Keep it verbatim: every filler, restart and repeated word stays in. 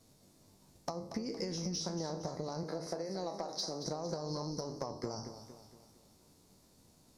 El pi és un senyal parlant referent a la part central del nom del poble.